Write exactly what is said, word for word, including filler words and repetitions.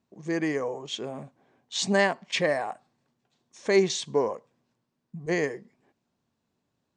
videos, uh, Snapchat, Facebook, big.